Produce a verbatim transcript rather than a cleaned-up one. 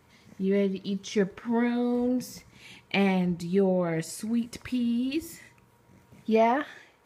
You ready to eat your prunes and your sweet peas? Yeah?